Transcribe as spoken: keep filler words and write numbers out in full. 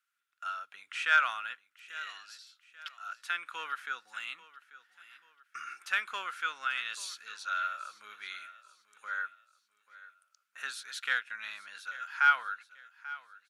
uh, being shed on it is uh, ten Cloverfield Lane. ten Cloverfield Lane is is a, a movie where his his character name is uh, Howard.